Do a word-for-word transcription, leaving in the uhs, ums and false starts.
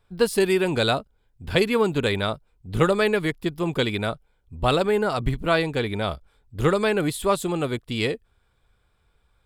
పెద్ద శరీరం గల, ధైర్యవంతుడైన, దృఢమైన వ్యక్తిత్వం కలిగిన, బలమైన అభిప్రాయం కలిగిన, దృఢమైన విశ్వాసమున్న వ్యక్తియే